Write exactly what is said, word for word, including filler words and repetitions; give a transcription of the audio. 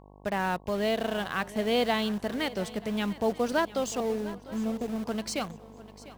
para poder acceder a internet os que teñan poucos datos ou non teñan conexión.